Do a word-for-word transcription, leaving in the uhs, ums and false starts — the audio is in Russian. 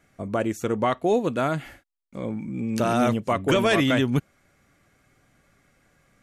Бориса Рыбакова, да, так, говорили мы.